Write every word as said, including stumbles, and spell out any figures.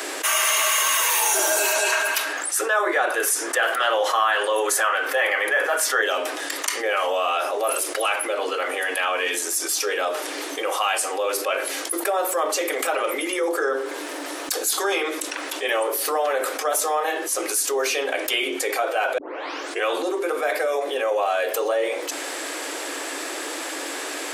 So now we got this death metal high-low sounding thing. I mean, that, that's straight up, you know, uh, a lot of this black metal that I'm hearing nowadays is, is straight up, you know, highs and lows. But we've gone from taking kind of a mediocre scream, you know, throwing a compressor on it, some distortion, a gate to cut that back, you know, a little bit of echo, you know, uh, delay.